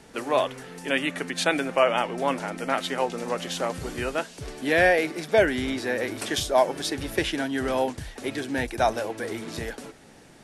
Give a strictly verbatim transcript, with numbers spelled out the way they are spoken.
The rod, you know, you could be sending the boat out with one hand and actually holding the rod yourself with the other. Yeah, it's very easy. It's just, obviously, if you're fishing on your own, it does make it that little bit easier.